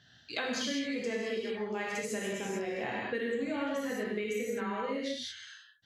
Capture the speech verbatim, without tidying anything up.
I'm sure you could dedicate your whole life to studying something like that. But if we all just had the basic knowledge